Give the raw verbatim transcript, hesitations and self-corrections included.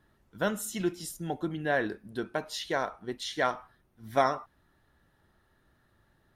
vingt-six lotissement Communal de Paccia Vecchia, vingt